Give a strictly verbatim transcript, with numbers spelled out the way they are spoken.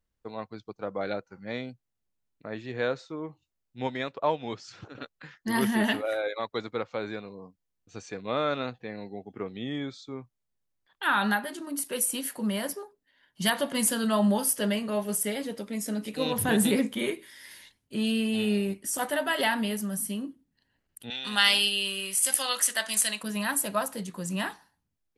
tomar uma coisa pra eu trabalhar também. Mas de resto, momento almoço. E você, você vai uma coisa pra fazer no, essa semana? Tem algum compromisso? Ah, nada de muito específico mesmo. Já tô pensando no almoço também, igual você. Já tô pensando o que que eu vou fazer Uhum, aqui. uhum, E só trabalhar mesmo, assim. uhum. Mas você falou que você tá pensando em cozinhar? Você gosta de cozinhar?